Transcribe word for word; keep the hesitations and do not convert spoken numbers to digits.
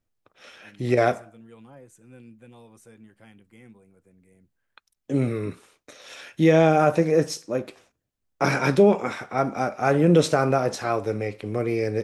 and you yeah. get something real nice, and then then all of a sudden you're kind of gambling within game. Mm. Yeah, I think it's like I, I don't I, I I understand that it's how they're making money and